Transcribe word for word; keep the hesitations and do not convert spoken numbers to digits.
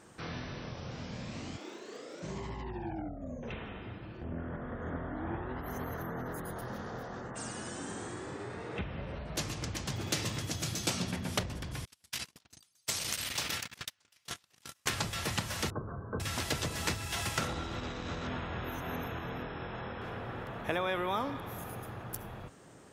Hello everyone,